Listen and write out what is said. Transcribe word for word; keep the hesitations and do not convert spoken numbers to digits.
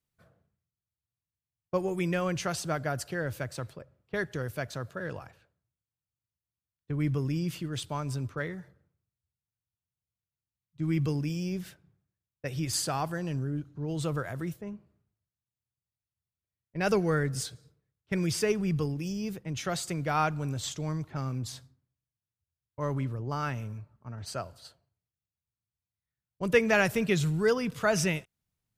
But what we know and trust about God's care affects our play, character, affects our prayer life. Do we believe he responds in prayer? Do we believe that he is sovereign and ru- rules over everything? In other words, can we say we believe and trust in God when the storm comes, or are we relying on ourselves? One thing that I think is really present